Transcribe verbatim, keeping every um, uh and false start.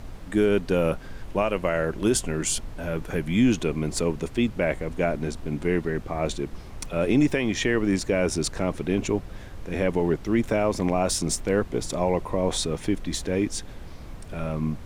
good. Uh, a lot of our listeners have, have used them, and so the feedback I've gotten has been very, very positive. Uh, anything you share with these guys is confidential. They have over three thousand licensed therapists all across uh, fifty states. Um,